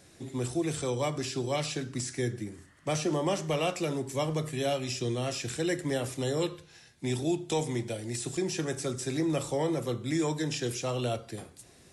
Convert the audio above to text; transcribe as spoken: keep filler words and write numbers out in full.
נתמכו לכאורה בשורה של פסקי דין. מה שממש בלט לנו כבר בקריאה הראשונה, שחלק מההפניות נראו טוב מדי, ניסוחים שמצלצלים נכון, אבל בלי עוגן שאפשר לאתר.